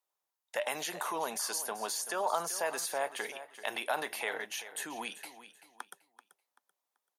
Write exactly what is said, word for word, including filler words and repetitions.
The engine cooling system was still unsatisfactory and the undercarriage too weak.